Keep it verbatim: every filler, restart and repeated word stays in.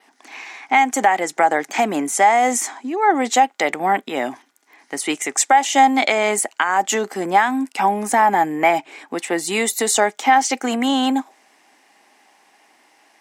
And to that, his brother Taemin says, "You were rejected, weren't you?" This week's expression is 아주 그냥 경사났네, which was used to sarcastically mean